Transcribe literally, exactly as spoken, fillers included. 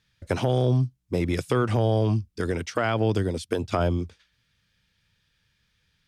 second home, maybe a third home. They're going to travel. They're going to spend time